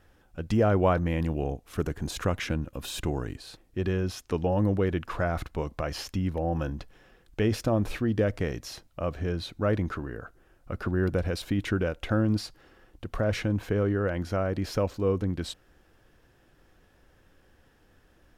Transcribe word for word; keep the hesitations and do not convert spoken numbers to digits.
a D I Y manual for the construction of stories. It is the long-awaited craft book by Steve Almond, based on three decades of his writing career, a career that has featured at turns depression, failure, anxiety, self-loathing, dis-